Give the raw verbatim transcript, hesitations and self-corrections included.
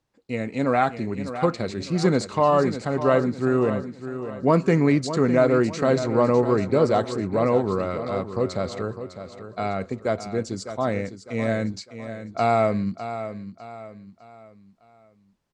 and interacting with these protesters. He's in his car, he's kind of driving through, and one thing leads to another. He tries to run over, he does actually run over a, a protester. Uh, I think that's Vince's client. And um,